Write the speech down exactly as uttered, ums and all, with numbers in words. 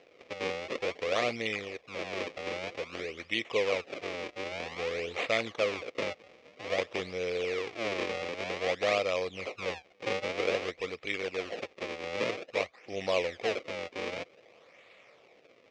וטרני, namluta vidikovac, sanjkavsku, zatim u vinogradara, odnosno razvoj poljoprivrede u sektoru vinarstva u Malom Kohtunu.